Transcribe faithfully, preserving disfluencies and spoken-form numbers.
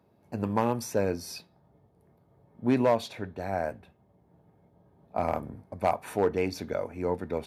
And the mom says, we lost her dad um, about four days ago. He overdosed